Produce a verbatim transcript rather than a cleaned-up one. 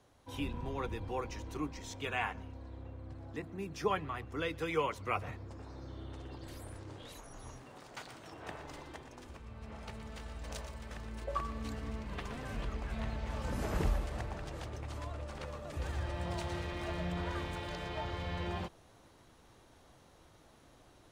Kill more of the Borgia's truci schierati. Let me join my blade to yours, brother.